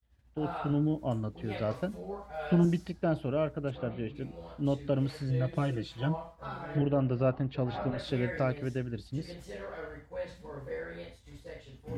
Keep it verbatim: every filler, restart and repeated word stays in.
O sunumu anlatıyor zaten. Sunum bittikten sonra arkadaşlar diyor işte notlarımı sizinle paylaşacağım. Buradan da zaten çalıştığımız şeyleri takip edebilirsiniz.